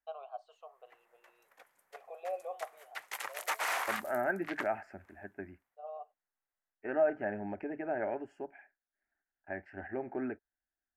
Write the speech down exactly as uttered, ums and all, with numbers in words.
ويحسسهم بال... بال... بالكليه اللي هم فيها. طب انا عندي فكره احسن في الحته دي. اه ايه رايك؟ يعني هم كده كده هيقعدوا الصبح، هيتشرح لهم كل